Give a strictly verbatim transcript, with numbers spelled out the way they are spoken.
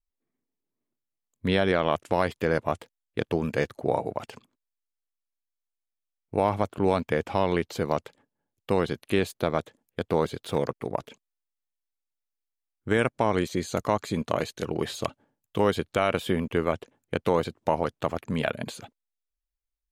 Mielialat vaihtelevat ja tunteet kuohuvat. Vahvat luonteet hallitsevat, toiset kestävät ja toiset sortuvat. Verbaalisissa kaksintaisteluissa toiset ärsyntyvät ja toiset pahoittavat mielensä.